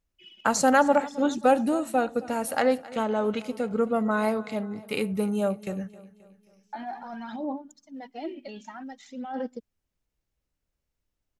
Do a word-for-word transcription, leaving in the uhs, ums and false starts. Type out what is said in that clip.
عشان انا ما رحتوش برضو، فكنت هسألك لو ليكي تجربة معاه وكانت ايه الدنيا وكده. انا انا هو هو نفس المكان اللي اتعمل فيه معرض